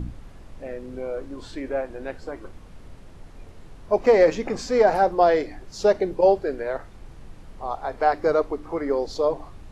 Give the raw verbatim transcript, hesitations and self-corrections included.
And uh, you'll see that in the next segment. Okay, as you can see, I have my second bolt in there. Uh, I backed that up with putty also.